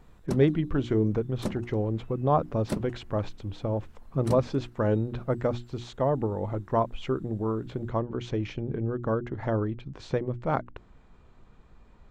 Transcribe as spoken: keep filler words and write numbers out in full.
It may be presumed that Mister Jones would not thus have expressed himself, unless his friend Augustus Scarborough had dropped certain words in conversation in regard to Harry to the same effect.